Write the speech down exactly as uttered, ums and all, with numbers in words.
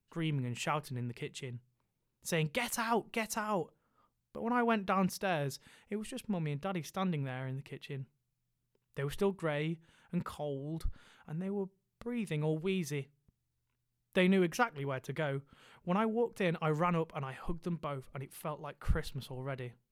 screaming and shouting in the kitchen, saying, "Get out, get out!" But when I went downstairs, it was just Mummy and Daddy standing there in the kitchen. They were still grey and cold, and they were breathing all wheezy. They knew exactly where to go. When I walked in, I ran up and I hugged them both, and it felt like Christmas already.